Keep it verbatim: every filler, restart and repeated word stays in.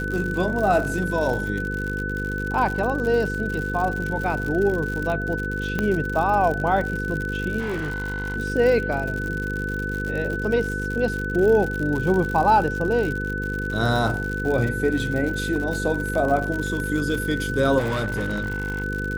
Vamos lá, desenvolve. Ah, aquela lei assim, que eles falam com o jogador, quando vai pro outro time e tal, marca em cima do time. Não sei, cara. É, eu também conheço pouco. Já ouviu falar dessa lei? Ah, porra, infelizmente não só ouvi falar, como sofri os efeitos dela ontem, né?